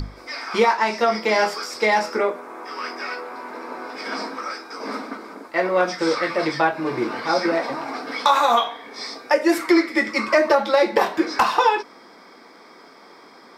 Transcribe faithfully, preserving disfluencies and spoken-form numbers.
Here I come, Chaos Scarecrow. L one to enter the Batmobile. How do I? Ah! I just clicked it. It entered like that. Ah!